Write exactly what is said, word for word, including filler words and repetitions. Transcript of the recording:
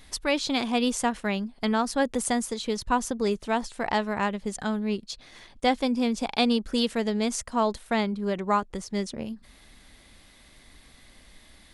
Desperation at Hetty's suffering, and also at the sense that she was possibly thrust forever out of his own reach, deafened him to any plea for the miscalled friend who had wrought this misery.